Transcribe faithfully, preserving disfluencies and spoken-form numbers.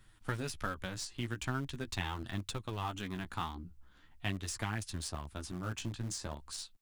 For this purpose he returned to the town and took a lodging in a khan, and disguised himself as a merchant in silks.